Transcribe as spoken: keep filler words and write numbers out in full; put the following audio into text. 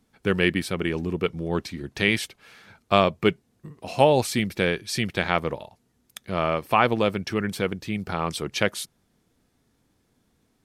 There may be somebody a little bit more to your taste, uh, but Hall seems to seems to have it all. Uh, five eleven, two hundred seventeen pounds, so checks